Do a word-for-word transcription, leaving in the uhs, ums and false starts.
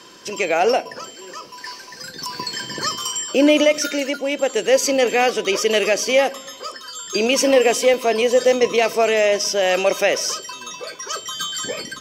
Και γάλα. Είναι η λέξη κλειδί που είπατε, δεν συνεργάζονται. Η συνεργασία, η μη συνεργασία εμφανίζεται με διάφορες ε, μορφές.